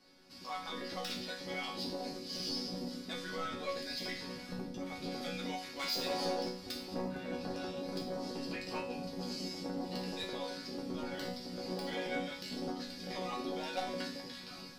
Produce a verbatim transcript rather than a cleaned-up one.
I'm having problems taking my arms. Everywhere I look, there's people. I've had to fend them off with my sticks. And, uh, it's been cold. It's been cold. I'm really, really coming off the bed.